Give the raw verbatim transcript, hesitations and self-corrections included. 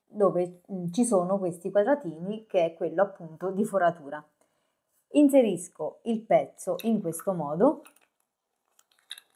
dove ci sono questi quadratini, che è quello appunto di foratura. Inserisco il pezzo in questo modo